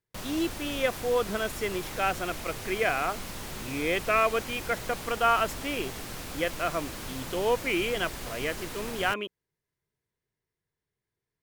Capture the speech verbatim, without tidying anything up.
E P F O धनस्य निष्कासनप्रक्रिया एतावती कष्टप्रदा अस्ति यत् अहम् इतोऽपि न प्रयतितुं यामि।